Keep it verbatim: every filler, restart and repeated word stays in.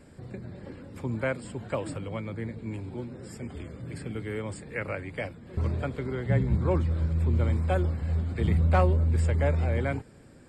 fundar sus causas, lo cual no tiene ningún sentido. Eso es lo que debemos erradicar. Por tanto, creo que hay un rol fundamental del Estado de sacar adelante